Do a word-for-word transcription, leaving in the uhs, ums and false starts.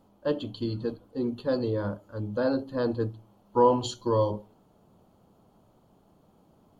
educated in Kenya and then attended Bromsgrove.